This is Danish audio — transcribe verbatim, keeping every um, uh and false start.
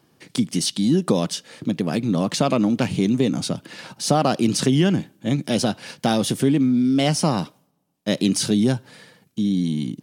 gik det skide godt, men det var ikke nok. Så er der nogen, der henvender sig. Så er der intrigerne. Ikke? Altså, der er jo selvfølgelig masser af intriger i